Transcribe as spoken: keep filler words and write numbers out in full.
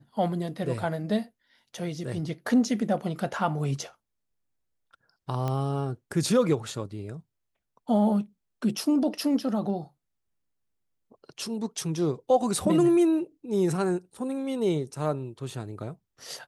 어머니한테로 네. 가는데 저희 집이 네. 이제 큰 집이다 보니까 다 모이죠. 아, 그 지역이 혹시 어디예요? 어, 그 충북 충주라고. 충북, 충주. 어, 거기 네네. 손흥민이 사는, 손흥민이 자란 도시 아닌가요?